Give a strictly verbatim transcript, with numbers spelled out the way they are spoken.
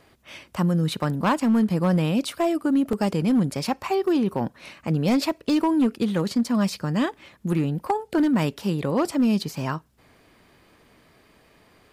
단문 오십 원과 장문 백 원에 추가 요금이 부과되는 문자 샵 팔구일공 아니면 샵 일공육일로 신청하시거나 무료인 콩 또는 마이케이로 참여해 주세요.